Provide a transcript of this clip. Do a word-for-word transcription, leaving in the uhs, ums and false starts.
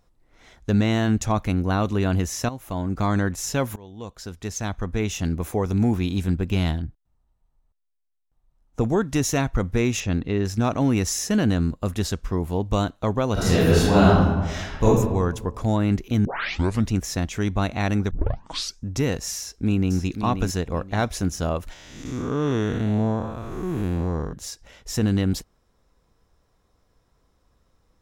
The man talking loudly on his cell phone garnered several looks of disapprobation before the movie even began. The word disapprobation is not only a synonym of disapproval, but a relative as well. Both words were coined in the seventeenth century by adding the dis, meaning the opposite or absence of, synonyms